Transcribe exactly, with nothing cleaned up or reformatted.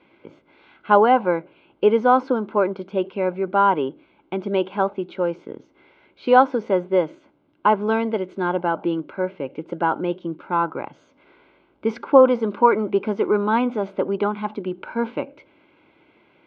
However, it is also important to take care of your body and to make healthy choices. She also says this, "I've learned that it's not about being perfect, it's about making progress." This quote is important because it reminds us that we don't have to be perfect.